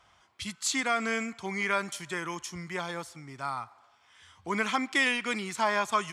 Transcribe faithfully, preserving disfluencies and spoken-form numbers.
빛이라는 동일한 주제로 준비하였습니다. 오늘 함께 읽은 이사야서